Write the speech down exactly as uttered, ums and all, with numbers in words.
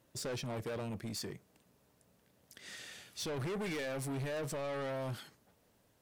session like that on a P C. So here we have, we have our uh,